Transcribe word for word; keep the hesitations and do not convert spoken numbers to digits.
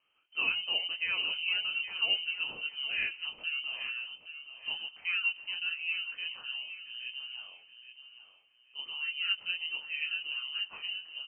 人都不见了，也能见我们都是最常人的，都是天上天的一个人，都是也可以有些人都会去的。